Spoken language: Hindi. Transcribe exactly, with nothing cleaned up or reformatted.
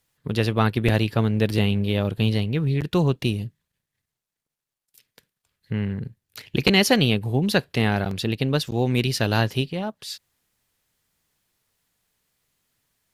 जैसे बांके बिहारी का मंदिर जाएंगे और कहीं जाएंगे, भीड़ तो होती है। हम्म। लेकिन ऐसा नहीं है, घूम सकते हैं आराम से, लेकिन बस वो मेरी सलाह थी कि आप